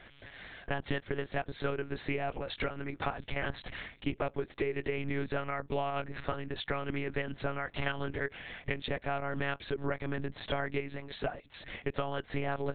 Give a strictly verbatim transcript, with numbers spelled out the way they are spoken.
That's it for this episode of the Seattle Astronomy Podcast. Keep up with day-to-day news on our blog, find astronomy events on our calendar, and check out our maps of recommended stargazing sites. It's all at Seattle